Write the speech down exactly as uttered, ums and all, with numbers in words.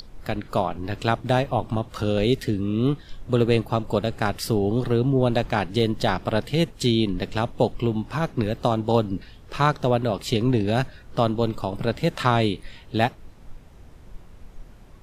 กันก่อนนะครับได้ออกมาเผยถึงบริเวณความกดอากาศสูงหรือมวลอากาศเย็นจากประเทศจีนนะครับปกคลุมภาคเหนือตอนบนภาคตะวันออกเฉียงเหนือตอนบนของประเทศไทยและ